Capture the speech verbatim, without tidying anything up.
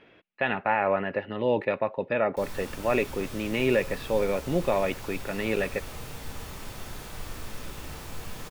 Tänapäevane tehnoloogia pakub erakordseid valikuid nii neile, kes soovivad mugavaid, kui ka neile, kes